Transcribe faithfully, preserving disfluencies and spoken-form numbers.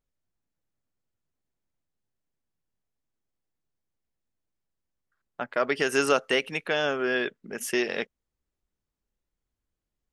Acaba que às vezes a técnica é, é ser- é